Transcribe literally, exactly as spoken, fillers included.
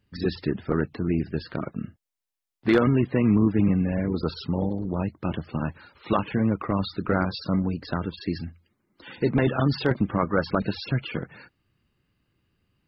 existed for it to leave this garden. The only thing moving in there was a small white butterfly fluttering across the grass some weeks out of season. It made uncertain progress like a searcher